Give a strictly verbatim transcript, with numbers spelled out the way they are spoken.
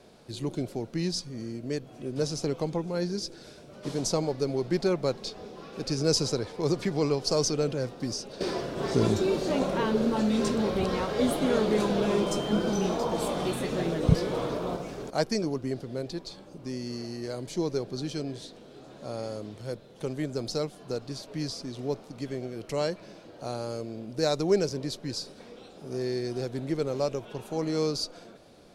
He's looking for peace. He made necessary compromises. Even some of them were bitter, but it is necessary for the people of South Sudan to have peace. So, what do you think um, the momentum will be now? Is there a real move to implement this peace agreement? I think it will be implemented. The, I'm sure the opposition um, had convinced themselves that this peace is worth giving a try. Um, they are the winners in this peace. They, they have been given a lot of portfolios.